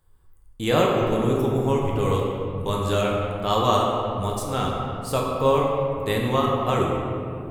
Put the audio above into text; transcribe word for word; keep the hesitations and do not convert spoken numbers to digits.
ইয়াৰ উপনৈসমূহৰ ভিতৰত বঞ্জাৰ, তাৱা, মচনা, শক্কৰ, দেনৱা আৰু